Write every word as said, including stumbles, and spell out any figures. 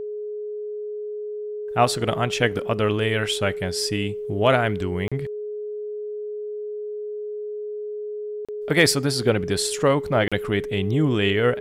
I'm also going to uncheck the other layers so I can see what I'm doing. Okay, so this is going to be the stroke. Now I'm going to create a new layer